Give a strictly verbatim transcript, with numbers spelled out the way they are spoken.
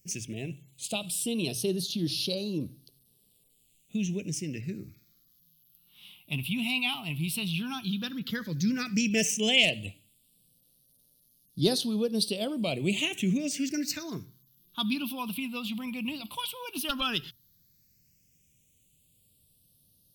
Witnesses, man. Stop sinning. I say this to your shame. Who's witnessing to who? And if you hang out, and if he says you're not, you better be careful. Do not be misled. Yes, we witness to everybody. We have to. Who else? Who's going to tell them? How beautiful are the feet of those who bring good news? Of course we witness to everybody.